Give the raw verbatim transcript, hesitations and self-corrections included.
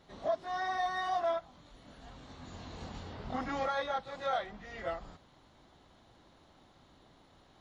Kotera Kundura ya tendera indira